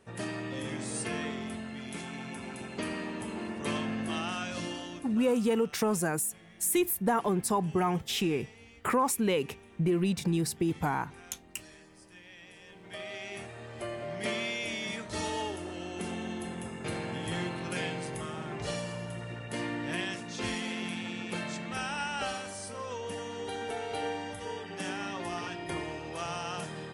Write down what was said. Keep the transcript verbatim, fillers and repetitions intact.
Wear yellow trousers, sit down on top brown chair, cross leg, they read newspaper.